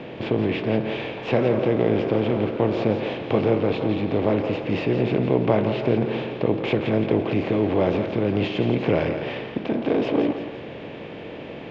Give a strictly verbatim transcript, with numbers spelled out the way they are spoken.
Myślę, celem tego jest to, żeby w Polsce poderwać ludzi do walki z PiS-em i żeby obalić ten, tą przeklętą klikę u władzy, która niszczy mój kraj. I to, to jest moim